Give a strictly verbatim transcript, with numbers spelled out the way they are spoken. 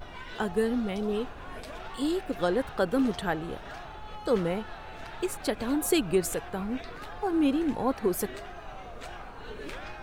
अगर मैंने एक गलत कदम उठा लिया तो मैं इस चट्टान से गिर सकता हूँ और मेरी मौत हो सकती है।